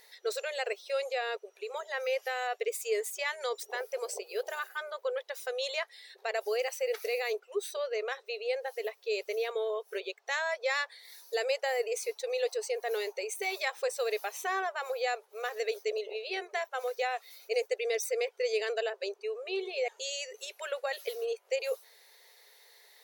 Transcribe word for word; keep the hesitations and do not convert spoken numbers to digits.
Nosotros en la región ya cumplimos la meta presidencial, no obstante hemos seguido trabajando con nuestras familias para poder hacer entrega incluso de más viviendas de las que teníamos proyectadas. Ya la meta de dieciocho mil ochocientos noventa y seis ya fue sobrepasada, vamos ya más de veinte mil viviendas, vamos ya en este primer semestre llegando a las veintiún mil y, y, y por lo cual el Ministerio